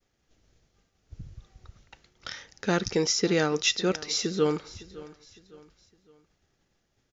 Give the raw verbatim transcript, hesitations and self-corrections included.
каркин сериал четвертый сезон